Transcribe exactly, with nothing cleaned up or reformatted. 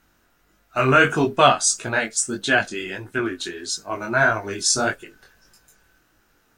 A local bus connects the jetty and villages on an hourly circuit.